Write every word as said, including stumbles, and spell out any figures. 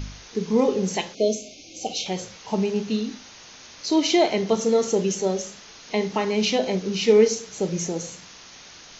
to grow in sectors such as community, social and personal services, and financial and insurance services.